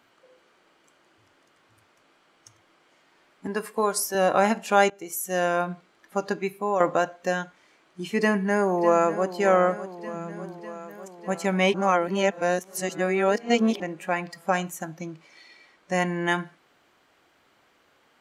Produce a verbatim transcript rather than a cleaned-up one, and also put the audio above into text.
And of course, uh, I have tried this uh, photo before, but uh, if you don't know uh, what you're what you're making or here, so you're and trying to find something, then um,